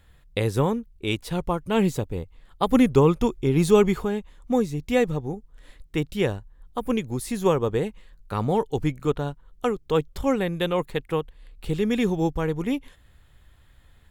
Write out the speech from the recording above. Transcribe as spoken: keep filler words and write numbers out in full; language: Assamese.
এজন এইচ আৰ পাৰ্টনাৰ হিচাপে আপুনি দলটো এৰি যোৱাৰ বিষয়ে মই যেতিয়াই ভাবোঁ তেতিয়া আপুনি গুচি যোৱাৰ বাবে কামৰ অভিজ্ঞতা আৰু তথ্যৰ লেনদেনৰ ক্ষেত্ৰত খেলিমেলি হ'বও পাৰে বুলি